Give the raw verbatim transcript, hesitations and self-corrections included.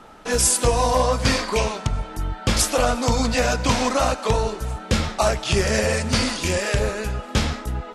Сто веков, в страну не дураков, а гении.